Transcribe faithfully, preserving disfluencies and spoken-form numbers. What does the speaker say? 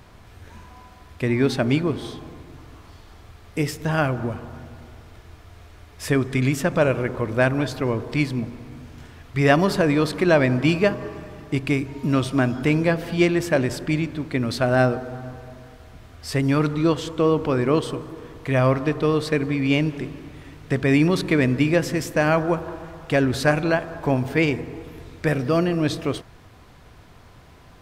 Queridos amigos, esta agua se utiliza para recordar nuestro bautismo. Pidamos a Dios que la bendiga y que nos mantenga fieles al Espíritu que nos ha dado. Señor Dios Todopoderoso, Creador de todo ser viviente, te pedimos que bendigas esta agua, que al usarla con fe, perdone nuestros pecados.